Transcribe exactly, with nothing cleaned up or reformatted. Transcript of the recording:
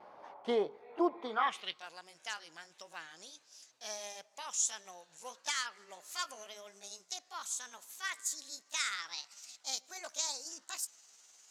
che tutti i nostri parlamentari mantovani eh, possano votarlo favorevolmente, possano facilitare eh, quello che è il passaggio